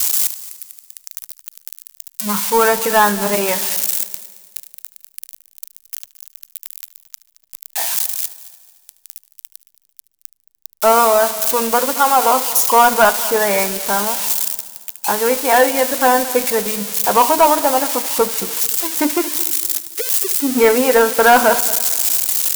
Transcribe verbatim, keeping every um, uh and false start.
محفورة كده على البرية. اه تكون برضه فاهمة اللي هو فكار بقى كده يعني فاهمة. عجبتني اوي بجد فعلا الفكرة دي، ابقى اخدها برضه اعملها في خطتي. جميلة بصراحة.